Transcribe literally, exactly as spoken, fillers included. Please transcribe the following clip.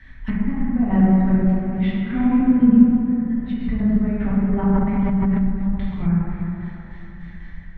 I can't bear this very she cried to me. She turned away from the glass, making an effort not to cry.